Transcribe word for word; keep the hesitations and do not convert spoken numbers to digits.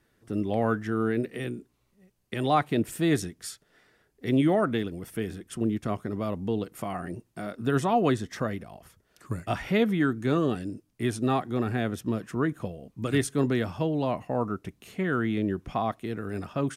and larger, and, and, and like in physics, and you are dealing with physics when you're talking about a bullet firing, uh, there's always a trade-off. Correct. A heavier gun is not going to have as much recoil, but it's going to be a whole lot harder to carry in your pocket or in a holster.